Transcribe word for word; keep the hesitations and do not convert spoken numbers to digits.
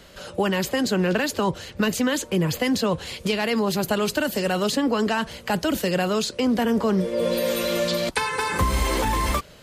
o en ascenso en el resto, máximas en ascenso. Llegaremos hasta los trece grados en Cuenca, catorce grados en Tarancón.